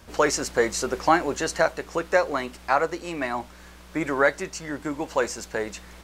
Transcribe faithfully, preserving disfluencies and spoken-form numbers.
Places page. So the client will just have to click that link out of the email, be directed to your Google Places page,